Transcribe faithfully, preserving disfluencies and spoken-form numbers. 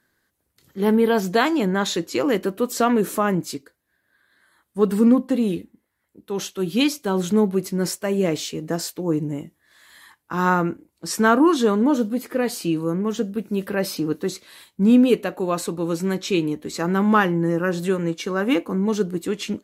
Для мироздания наше тело – это тот самый фантик. Вот внутри то, что есть, должно быть настоящее, достойное. А снаружи он может быть красивый, он может быть некрасивый. То есть не имеет такого особого значения. То есть аномально рожденный человек, он может быть очень